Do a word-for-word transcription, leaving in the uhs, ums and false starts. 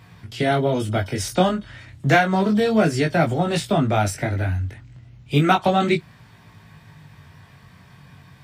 ترکیه و ازبکستان در مورد وضعیت افغانستان بحث کردند. این مقام امریکا